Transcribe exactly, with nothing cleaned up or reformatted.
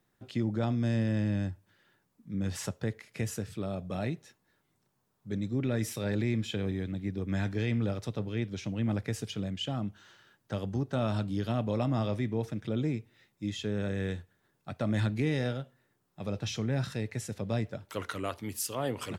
כי הוא גם מספק כסף לבית, בניגוד לישראלים שנגיד מהגרים לארצות הברית ושומרים על הכסף שלהם שם, תרבות ההגירה בעולם הערבי באופן כללי, היא שאתה מהגר, אבל אתה שולח כסף הביתה. כלכלת מצרים, חלקה